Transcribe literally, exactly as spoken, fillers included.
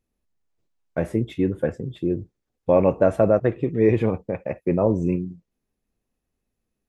Faz sentido, faz sentido. Vou anotar essa data aqui mesmo. É finalzinho.